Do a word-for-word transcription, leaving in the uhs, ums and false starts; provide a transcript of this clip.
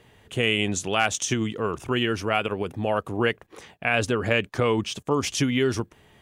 Canes the last two or three years rather with Mark Richt as their head coach. The first two years were